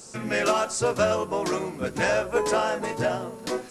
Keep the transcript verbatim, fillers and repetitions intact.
Give me lots of elbow room, but never tie me down.